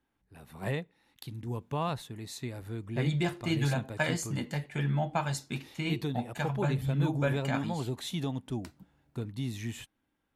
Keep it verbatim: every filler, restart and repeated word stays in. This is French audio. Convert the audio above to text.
La vraie, qui ne doit pas se laisser aveugler. La liberté de la presse n'est actuellement pas respectée en Carbonino-Balkaris. À propos des fameux gouvernements occidentaux, comme disent juste